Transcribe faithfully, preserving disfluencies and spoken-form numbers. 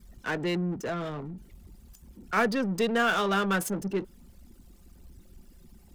I didn't, um, I just did not allow myself to get